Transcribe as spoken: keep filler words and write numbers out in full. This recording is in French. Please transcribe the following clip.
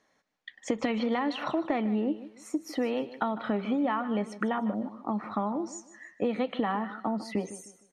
C'est un village frontalier situé entre Villars-lès-Blamont en France et Réclère en Suisse.